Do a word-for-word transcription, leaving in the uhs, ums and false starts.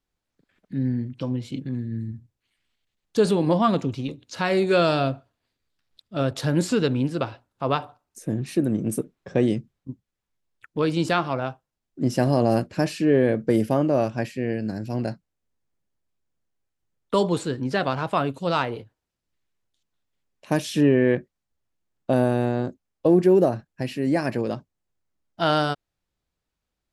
嗯，东西，嗯，这是我们换个主题，猜一个呃城市的名字吧，好吧？城市的名字可以。我已经想好了。你想好了，它是北方的还是南方的？都不是，你再把它范围扩大一点。它是呃欧洲的还是亚洲的？呃，